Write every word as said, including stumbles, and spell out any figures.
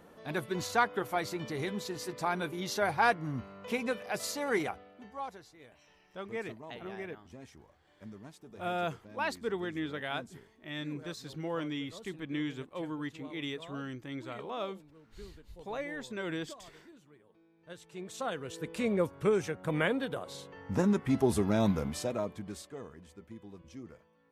and have been sacrificing to him since the time of Esarhaddon, king of Assyria, who brought us here. Don't get it. I don't get it. And the rest of the uh, last bit of weird news I got, and this is more in the stupid news of overreaching idiots ruining things I love. Players noticed, as King Cyrus, the king of Persia, commanded us. Then the peoples around them set out to discourage the people of Judah.